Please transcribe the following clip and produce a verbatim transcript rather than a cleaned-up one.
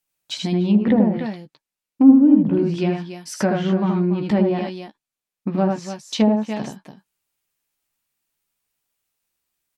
не играют. Вы, друзья, скажу вам не тая, вас часто